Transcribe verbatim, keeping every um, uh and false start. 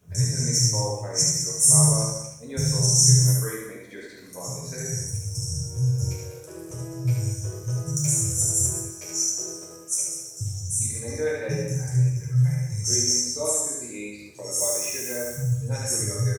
And it's in this small place, you've got flour and your salt, give them a brief mixture just to combine the two. You can then go ahead and add in the remaining ingredients, starting with the yeast, followed by the sugar, the natural yogurt,